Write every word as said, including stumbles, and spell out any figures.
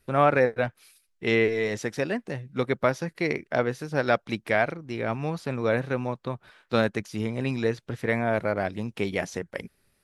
una barrera, eh, es excelente. Lo que pasa es que a veces al aplicar, digamos, en lugares remotos donde te exigen el inglés, prefieren agarrar a alguien que ya sepa